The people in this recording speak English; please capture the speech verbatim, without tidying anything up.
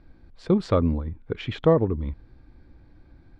so suddenly that she startled me.